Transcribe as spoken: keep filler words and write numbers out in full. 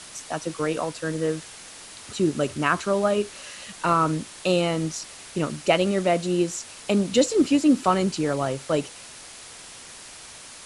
That's a great alternative to like natural light. Um, and, you know, getting your veggies and just infusing fun into your life. Like,